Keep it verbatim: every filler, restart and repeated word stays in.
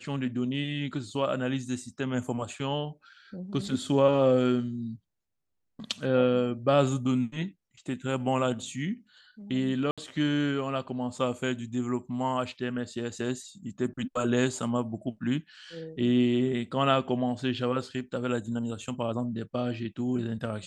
de données, que ce soit analyse des systèmes d'information, mm-hmm. que ce soit euh, euh, base de données. J'étais très bon là-dessus. Mm-hmm. Et lorsque on a commencé à faire du développement H T M L, C S S, j'étais plutôt à l'aise, ça m'a beaucoup plu. Mm-hmm. Et quand on a commencé JavaScript avec la dynamisation, par exemple, des pages et tout, les interactions,